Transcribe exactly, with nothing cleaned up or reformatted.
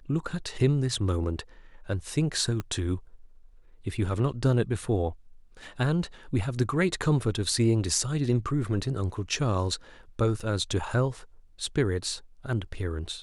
Look at him this moment, and think so too, if you have not done it before. And we have the great comfort of seeing decided improvement in Uncle Charles, both as to health, spirits, and appearance.